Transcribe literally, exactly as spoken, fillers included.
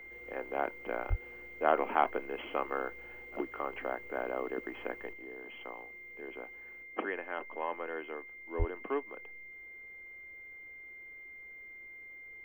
and that uh, that'll happen this summer. We contract that out every second year, so there's a three and a half kilometers of road improvement.